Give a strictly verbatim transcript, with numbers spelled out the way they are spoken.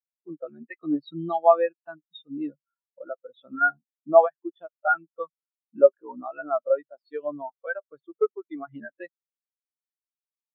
puntualmente con eso no va a haber tanto sonido, o la persona no va a escuchar tanto lo que uno habla en la otra habitación o afuera, pues súper, porque imagínate